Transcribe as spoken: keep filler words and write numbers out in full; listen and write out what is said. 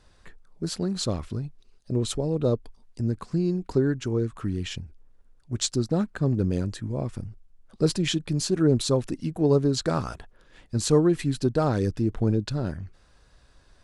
whistling softly, and was swallowed up in the clean, clear joy of creation, which does not come to man too often, lest he should consider himself the equal of his God, and so refuse to die at the appointed time.